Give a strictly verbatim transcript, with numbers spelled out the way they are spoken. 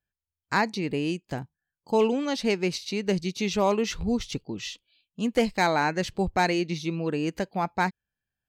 À direita, colunas revestidas de tijolos rústicos, intercaladas por paredes de mureta com a parte